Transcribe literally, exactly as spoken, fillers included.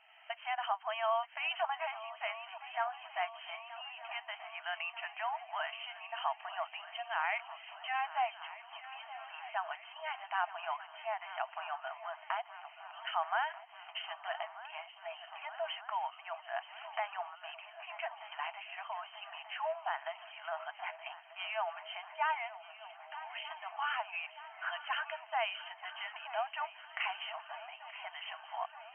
亲爱的好朋友，非常的开心再次相遇在全新一天的喜乐凌晨中，我是您的好朋友林真儿。真儿在主节目里向我亲爱的大朋友和亲爱的小朋友们问安，您好吗？神的恩典每一天都是够我们用的，但愿我们每天清晨起来的时候，心里充满了喜乐和赞美，也愿我们全家人读神的话语和扎根在神的真理当中，开始我们每一天的生活。